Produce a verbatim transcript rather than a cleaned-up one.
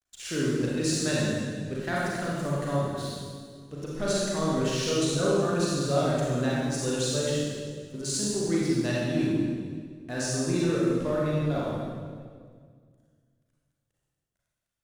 It's true that this amendment would have to come from Congress, but the present Congress shows no earnest desire to enact this legislation for the simple reason that you, as the leader of the party in power,